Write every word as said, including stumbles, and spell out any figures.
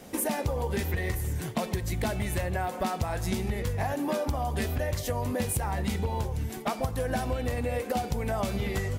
C'est mon réflexe. En te dit qu'abisé n'a pas badine. Un moment réflexion mais ça li bon. Pas prendre la monnaie nègre pour n'ennier.